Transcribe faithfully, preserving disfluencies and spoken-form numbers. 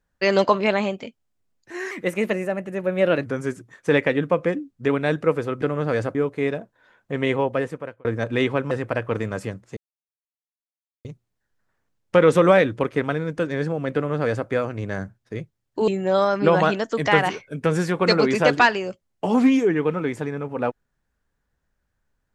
Pero no confío en la gente. Es que precisamente ese fue mi error. Entonces se le cayó el papel. De una el profesor, yo no nos había sabido qué era. Y me dijo, váyase para coordinación. Le dijo al váyase para coordinación. ¿Sí? Pero solo a él, porque el man en, ento- en ese momento no nos había sapeado ni nada. ¿Sí? Uy, no, me Lo ma- imagino tu cara. entonces, entonces yo Te cuando lo vi pusiste salir. pálido. Obvio, yo cuando lo vi saliendo por la